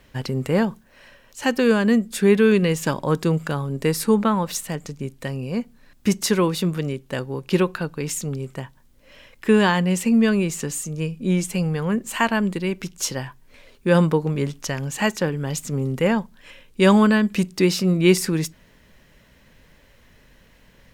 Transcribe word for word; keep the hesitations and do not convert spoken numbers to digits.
말인데요. 사도 요한은 죄로 인해서 어둠 가운데 소망 없이 살던 이 땅에 빛으로 오신 분이 있다고 기록하고 있습니다. 그 안에 생명이 있었으니 이 생명은 사람들의 빛이라. 요한복음 일 장 사 절 말씀인데요. 영원한 빛 되신 예수 그리스도